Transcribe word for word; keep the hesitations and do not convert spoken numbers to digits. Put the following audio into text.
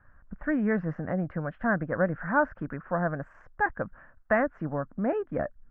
But three years isn't any too much time to get ready for housekeeping before having a speck of fancy work made yet.